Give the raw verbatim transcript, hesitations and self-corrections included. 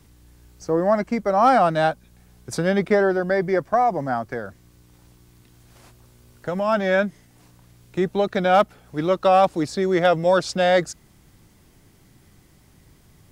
So we want to keep an eye on that. It's an indicator there may be a problem out there. Come on in, keep looking up. We look off, we see we have more snags.